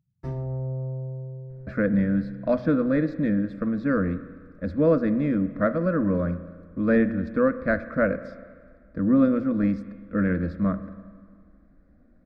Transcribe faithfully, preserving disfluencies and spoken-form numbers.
Extra News also the latest news from Missouri, as well as a new private letter ruling related to historic tax credits. The ruling was released earlier this month.